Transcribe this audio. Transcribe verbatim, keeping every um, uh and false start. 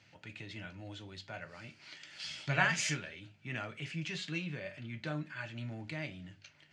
because, you know, more's always better, right? But yes. actually, you know, if you just leave it and you don't add any more gain,